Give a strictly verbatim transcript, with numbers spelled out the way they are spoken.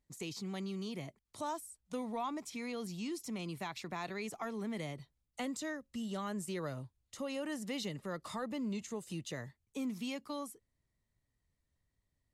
station when you need it. Plus, the raw materials used to manufacture batteries are limited. Enter Beyond Zero, Toyota's vision for a carbon-neutral future. In vehicles